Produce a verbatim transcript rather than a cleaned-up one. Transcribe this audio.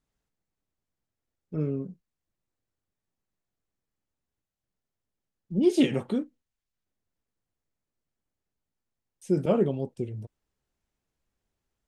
うん。にじゅうろく？ それ誰が持ってるんだ？